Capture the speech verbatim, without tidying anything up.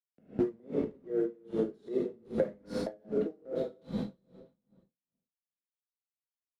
remain your savings banks and the two process.